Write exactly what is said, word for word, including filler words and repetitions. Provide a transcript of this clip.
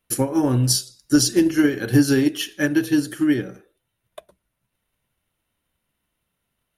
For Owens, this injury at his age ended his career.